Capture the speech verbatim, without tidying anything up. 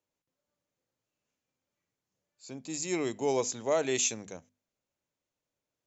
синтезируй голос льва лещенко